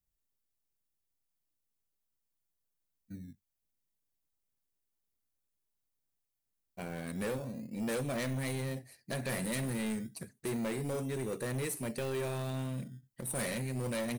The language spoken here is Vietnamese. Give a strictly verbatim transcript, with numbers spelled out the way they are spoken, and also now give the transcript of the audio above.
Ừm. À, nếu nếu mà em hay đang trẻ như em thì chắc tìm mấy môn như kiểu tennis mà chơi cho, cho khỏe, cái môn này anh